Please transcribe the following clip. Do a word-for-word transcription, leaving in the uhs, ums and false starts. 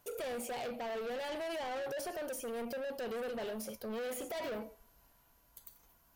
Asistencia, el pabellón ha albergado dos acontecimientos notorios del baloncesto universitario.